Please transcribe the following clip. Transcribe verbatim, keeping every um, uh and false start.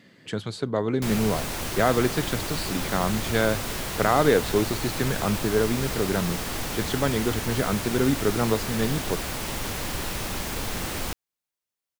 o čem jsme se bavili minule. Já velice často slýchám, že právě v souvislosti s těmi antivirovými programy, že třeba někdo řekne, že antivirový program vlastně není pod